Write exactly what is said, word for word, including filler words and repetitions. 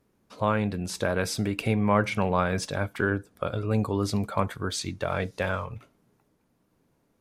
declined in status and became marginalized after the bilingualism controversy died down.